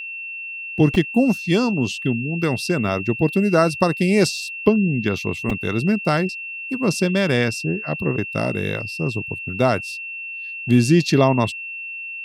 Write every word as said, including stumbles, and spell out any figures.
porque confiamos que o mundo é um cenário de oportunidades para quem expande as suas fronteiras mentais e você merece aproveitar essas oportunidades. Visite lá o nosso